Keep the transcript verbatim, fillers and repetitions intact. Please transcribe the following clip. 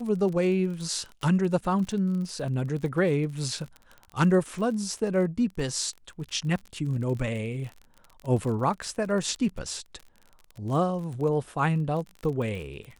over the waves, under the fountains, and under the graves, under floods that are deepest, which Neptune obey, over rocks that are steepest, love will find out the way.